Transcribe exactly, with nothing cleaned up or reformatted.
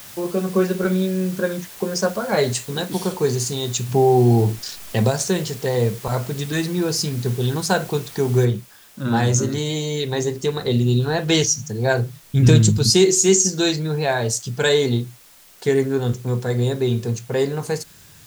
colocando coisa pra mim, pra mim tipo, começar a pagar. E, tipo, não é pouca coisa, assim, é tipo. É bastante até. Papo de dois mil, assim. Tipo, ele não sabe quanto que eu ganho. Mas uhum. ele. Mas ele tem uma. Ele, ele não é besta, tá ligado? Então, uhum. tipo, se, se esses dois mil reais, que pra ele, querendo ou não, tipo, meu pai ganha bem, então, tipo, pra ele não faz